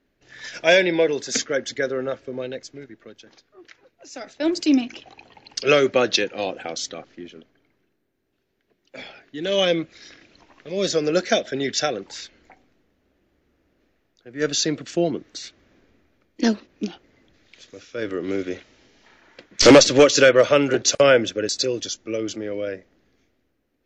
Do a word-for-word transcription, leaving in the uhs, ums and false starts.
I only model to scrape together enough for my next movie project. What sort of films do you make? Low-budget art house stuff, usually. You know, I'm, I'm always on the lookout for new talent. Have you ever seen Performance? No, no. It's my favourite movie. I must have watched it over a hundred times, but it still just blows me away.